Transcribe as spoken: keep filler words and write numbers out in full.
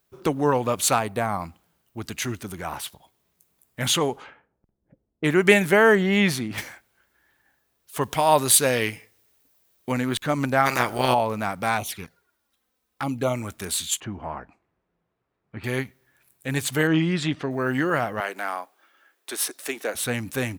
the world upside down with the truth of the gospel. And so it would have been very easy for Paul to say, when he was coming down that wall in that basket, I'm done with this, it's too hard. Okay? And it's very easy for where you're at right now to think that same thing.